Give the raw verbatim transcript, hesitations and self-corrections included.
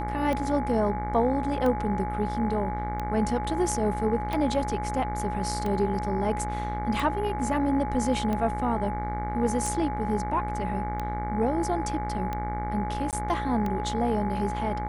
black-eyed little girl boldly opened the creaking door, went up to the sofa with energetic steps of her sturdy little legs, and having examined the position of her father, who was asleep with his back to her, rose on tiptoe and kissed the hand which lay under his head,